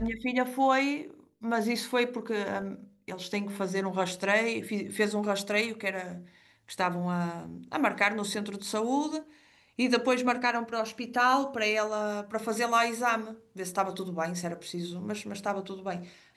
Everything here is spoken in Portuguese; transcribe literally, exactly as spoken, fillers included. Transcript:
A minha filha foi, mas isso foi porque, hum, eles têm que fazer um rastreio, fi- fez um rastreio que era que estavam a, a marcar no centro de saúde e depois marcaram para o hospital para ela para fazer lá o exame, ver se estava tudo bem, se era preciso, mas, mas estava tudo bem.